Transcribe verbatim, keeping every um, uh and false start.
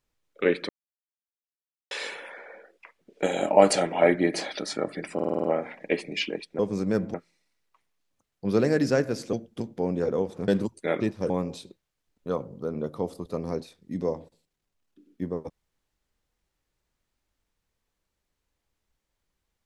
Richtung äh, All-Time High geht. Das wäre auf jeden Fall echt nicht schlecht. Ne? Laufen sie mehr. Bu- Umso länger die seitwärts Druck, Druck bauen die halt auf. Ne? Wenn Druck Ja, steht halt und ja, wenn der Kaufdruck dann halt über, über